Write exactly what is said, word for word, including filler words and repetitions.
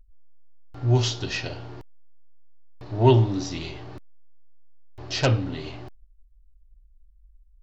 Worcestershire, Wolsey, Cholmondeley,